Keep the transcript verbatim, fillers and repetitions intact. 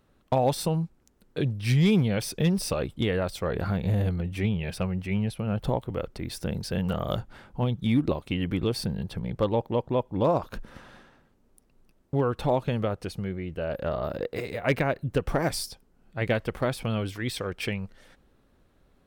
awesome, a genius insight. Yeah, that's right. I am a genius. I'm a genius when I talk about these things. And uh, aren't you lucky to be listening to me? But look, look, look, look. We're talking about this movie that uh, I got depressed. I got depressed when I was researching